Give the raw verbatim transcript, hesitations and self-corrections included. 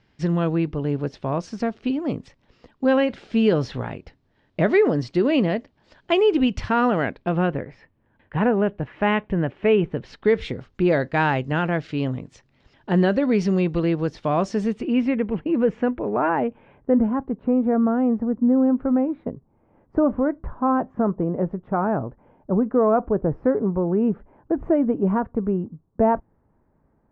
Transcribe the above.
The reason why we believe what's false is our feelings. Well, it feels right. Everyone's doing it. I need to be tolerant of others. Got to let the fact and the faith of Scripture be our guide, not our feelings. Another reason we believe what's false is it's easier to believe a simple lie than to have to change our minds with new information. So if we're taught something as a child and we grow up with a certain belief, let's say that you have to be baptized